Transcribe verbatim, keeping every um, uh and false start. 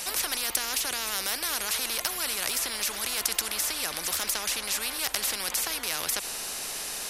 ثمانية عشر عاما عن رحيل أول رئيس للجمهورية التونسية منذ خمسة وعشرين جويلية ألف وتسعمائة وسبعين.